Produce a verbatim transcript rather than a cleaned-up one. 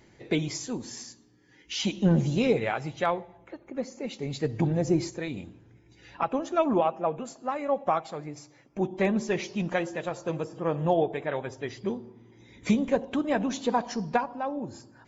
Pe Iisus și învierea, ziceau, cred că vestește niște Dumnezei străini. Atunci l-au luat, l-au dus la Areopag și au zis, putem să știm care este această învățătură nouă pe care o vestești tu? Fiindcă tu ne aduci ceva ciudat la auz.